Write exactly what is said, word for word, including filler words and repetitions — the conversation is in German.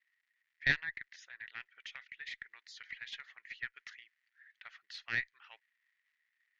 Ferner gibt es eine landwirtschaftlich genutzte Fläche von vier Betrieben, davon zwei im Hauptbetrieb.